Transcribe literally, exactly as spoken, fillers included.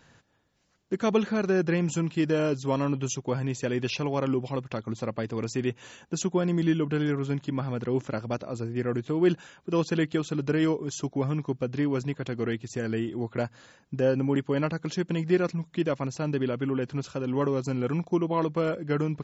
د کابل ښار د دریم زون کې د ځوانانو د سوکوهني سیالۍ د شل غوره لوبغاړو په ټاکلو سره پای ته ورسېدې. د سوکوهني ملي لوبډلې روزونکي محمد رؤف رغبت ازادي راډیو ته وویل په دغه سیالۍ کې یو سل دریو سوکوهونکو په درې وزني کټګوریو کې سیالۍ وکړه. د نوموړي په وینا ټاکل شوی په نږدې راتلونکو کې د افغانستان د بېلابېلو ولایتونو څخه د لوړ وزن لرونکو لوبغاړو په ګډون